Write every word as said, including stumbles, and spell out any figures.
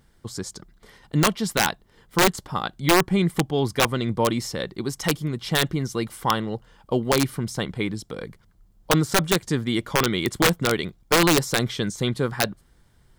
system. And not just that, for its part, European football's governing body said it was taking the Champions League final away from Saint Petersburg. On the subject of the economy, it's worth noting, earlier sanctions seem to have had